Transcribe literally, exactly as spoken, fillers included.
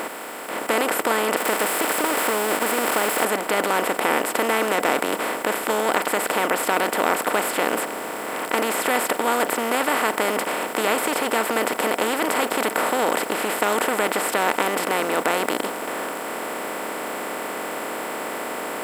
Ben explained that the six-month rule was in place as a deadline for parents to name their baby before Access Canberra started to ask questions. And he stressed while it's never happened, the A C T government can even take you to court if you fail to register and name your baby.